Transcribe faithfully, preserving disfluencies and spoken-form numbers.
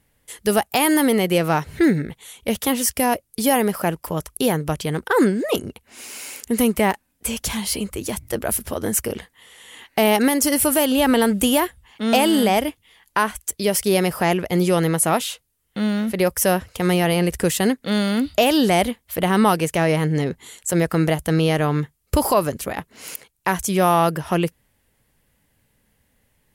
Då var en av mina idéer var, hmm, jag kanske ska göra mig själv kåt enbart genom andning. Då tänkte jag, det är kanske inte jättebra för poddens skull. Eh, men så du får välja mellan det mm. eller att jag ska ge mig själv en yoni-massage. Mm. För det också kan man göra enligt kursen. Mm. Eller, för det här magiska har ju hänt nu, som jag kommer berätta mer om på showen tror jag. Att jag har lyckats